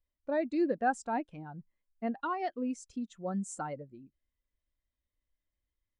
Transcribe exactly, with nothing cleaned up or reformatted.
but I do the best I can, and I at least teach one side of each.